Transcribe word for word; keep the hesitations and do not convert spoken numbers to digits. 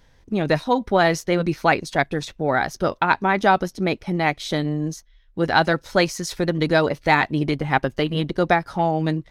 you know, the hope was they would be flight instructors for us. But I, my job was to make connections with other places for them to go if that needed to happen. If they needed to go back home and